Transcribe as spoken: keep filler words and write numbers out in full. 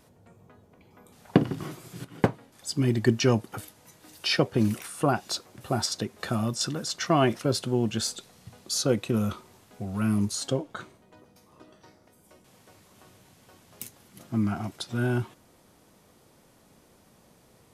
It's made a good job of chopping flat plastic cards, so let's try first of all just circular or round stock, and that up to there.